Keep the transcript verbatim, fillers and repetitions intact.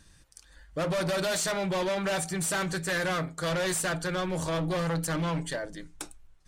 و با داداشم و بابام رفتیم سمت تهران، کارهای ثبت نام و خوابگاه رو تمام کردیم.